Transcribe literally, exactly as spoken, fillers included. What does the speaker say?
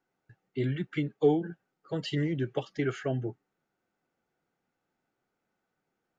et Lupin Hall continue de porter le flambeau.